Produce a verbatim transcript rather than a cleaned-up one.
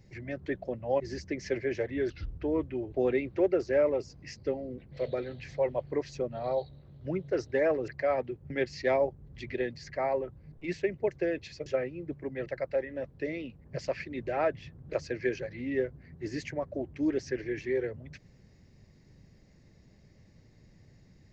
movimento econômico, existem cervejarias de todo, porém todas elas estão trabalhando de forma profissional, muitas delas mercado comercial de grande escala. Isso é importante, já indo para o mercado, Santa Catarina tem essa afinidade da cervejaria, existe uma cultura cervejeira muito